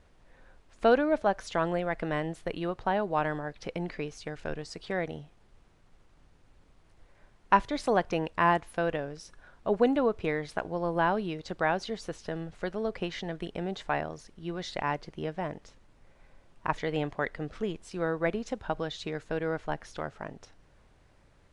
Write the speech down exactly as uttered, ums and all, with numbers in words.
PhotoReflex strongly recommends that you apply a watermark to increase your photo security. After selecting Add Photos, a window appears that will allow you to browse your system for the location of the image files you wish to add to the event. After the import completes, you are ready to publish to your PhotoReflex storefront.